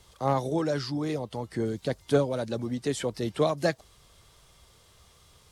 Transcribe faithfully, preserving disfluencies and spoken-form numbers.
un rôle à jouer en tant qu'acteur voilà, de la mobilité sur le territoire.